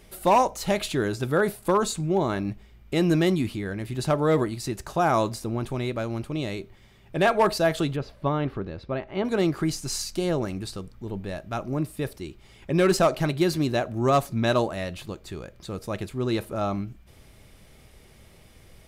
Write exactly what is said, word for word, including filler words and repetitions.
Default texture is the very first one in the menu here, and if you just hover over it, you can see it's clouds, the one twenty-eight by one twenty-eight, and that works actually just fine for this. But I am going to increase the scaling just a little bit, about one fifty, and notice how it kind of gives me that rough metal edge look to it. So it's like it's really um,